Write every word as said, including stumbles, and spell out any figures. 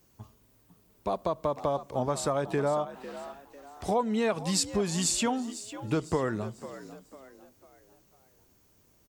Pap, pap, pap, pap. On va s'arrêter là. Première disposition de Paul.